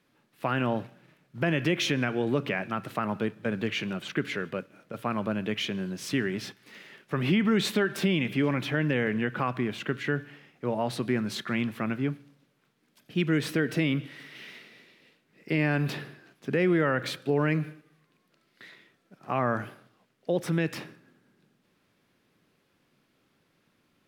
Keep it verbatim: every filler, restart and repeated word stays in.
final benediction that we'll look at, not the final benediction of Scripture, but the final benediction in the series. From Hebrews thirteen, if you want to turn there in your copy of Scripture, it will also be on the screen in front of you. Hebrews thirteen. And today we are exploring our ultimate